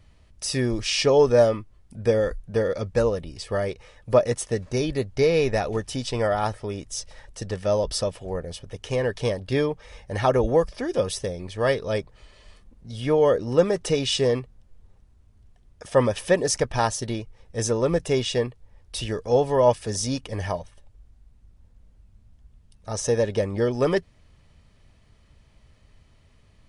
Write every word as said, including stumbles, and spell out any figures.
to show them their their abilities, right? But it's the day-to-day that we're teaching our athletes to develop self-awareness, what they can or can't do, and how to work through those things, right? Like, your limitation from a fitness capacity is a limitation to your overall physique and health. I'll say that again. Your limit